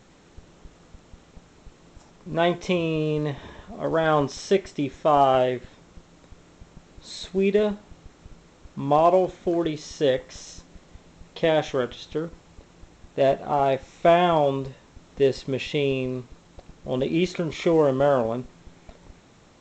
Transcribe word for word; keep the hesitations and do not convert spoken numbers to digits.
nineteen around sixty-five Sweda Model forty-six cash register that I found this machine on the Eastern Shore in Maryland.